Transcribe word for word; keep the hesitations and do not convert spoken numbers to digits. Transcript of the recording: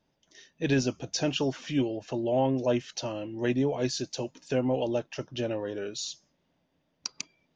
It is a potential fuel for long-lifetime radioisotope thermoelectric generators.